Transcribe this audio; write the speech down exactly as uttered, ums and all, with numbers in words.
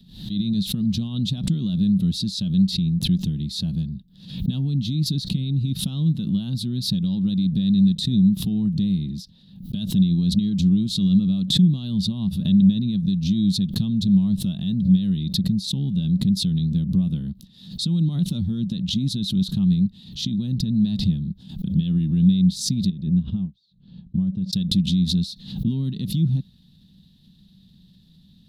Reading is from John chapter eleven, verses seventeen through thirty-seven. Now when Jesus came, he found that Lazarus had already been in the tomb four days. Bethany was near Jerusalem, about two miles off, and many of the Jews had come to Martha and Mary to console them concerning their brother. So when Martha heard that Jesus was coming, she went and met him, but Mary remained seated in the house. Martha said to Jesus, "Lord, if you had